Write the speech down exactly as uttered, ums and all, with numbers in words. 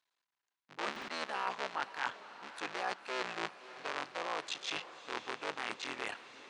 bụ ndị na-ahụ maka ntụliaka elu ndọrọndọrọ ọchịchị n'obodo Naịjirịa.